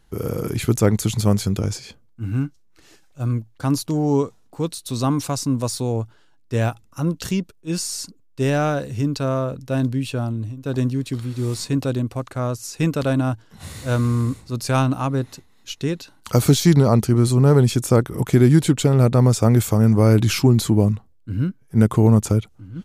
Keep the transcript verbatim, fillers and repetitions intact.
Äh, ich würde sagen zwischen zwanzig und dreißig. Mhm. Ähm, kannst du kurz zusammenfassen, was so der Antrieb ist, der hinter deinen Büchern, hinter den YouTube-Videos, hinter den Podcasts, hinter deiner ähm, sozialen Arbeit steht? Verschiedene Antriebe. So, ne? Wenn ich jetzt sage, okay, der YouTube-Channel hat damals angefangen, weil die Schulen zu waren. Mhm. In der Corona-Zeit. Mhm.